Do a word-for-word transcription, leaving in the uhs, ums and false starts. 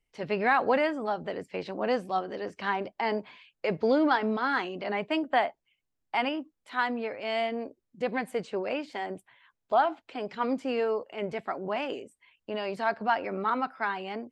to figure out what is love that is patient, what is love that is kind. And it blew my mind. And I think that anytime you're in different situations, love can come to you in different ways. You know, you talk about your mama crying